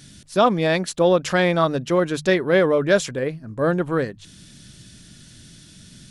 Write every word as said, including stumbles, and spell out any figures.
Some Yanks stole a train on the Georgia State Railroad yesterday and burned a bridge.